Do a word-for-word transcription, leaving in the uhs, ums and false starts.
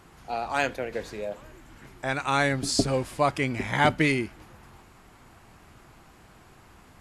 Uh, I am Tony Garcia. And I am so fucking happy.